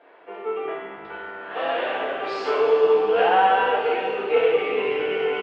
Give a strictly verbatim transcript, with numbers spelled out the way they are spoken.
I am so glad you came.